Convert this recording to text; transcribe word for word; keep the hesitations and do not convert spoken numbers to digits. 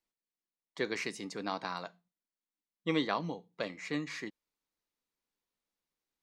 这个事情就闹大了，因为姚某本身是